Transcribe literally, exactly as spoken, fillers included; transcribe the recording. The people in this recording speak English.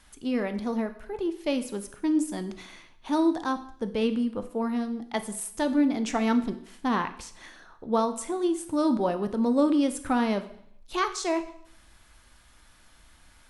ear until her pretty face was crimsoned, held up the baby before him as a stubborn and triumphant fact, while Tilly Slowboy, with a melodious cry of "Catch her!